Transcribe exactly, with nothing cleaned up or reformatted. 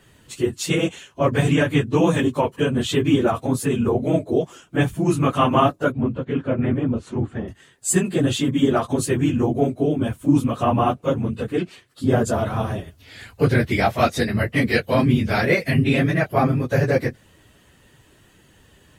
के छह और बहरिया के दो हेलीकॉप्टर नशेबी इलाकों से लोगों को महफूज मकामात तक मुंतकिल करने में मसरूफ हैं। सिंध के नशेबी इलाकों से भी लोगों को महफूज मकामात पर मुंतकिल किया जा रहा है। कुदरती आफात से निपटने के कौमी इदारे एन डी एम ए ने अक़वाम मुत्तहिदा के